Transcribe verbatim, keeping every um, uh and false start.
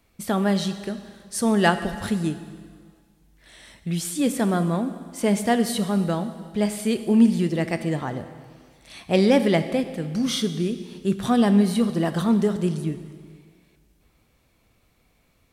Les instants magiques sont là pour prier. Lucie et sa maman s'installent sur un banc placé au milieu de la cathédrale. Elle lève la tête, bouche bée, et prend la mesure de la grandeur des lieux.